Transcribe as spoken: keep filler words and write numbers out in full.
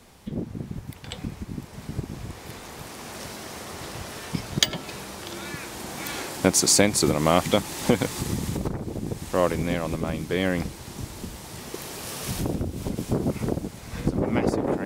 That's the sensor that I'm after. Right in there on the main bearing. There's a massive